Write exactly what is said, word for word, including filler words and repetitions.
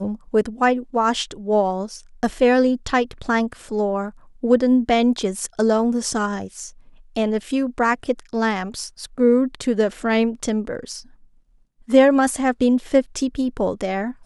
with whitewashed walls, a fairly tight plank floor, wooden benches along the sides, and a few bracket lamps screwed to the frame timbers. There must have been fifty people there,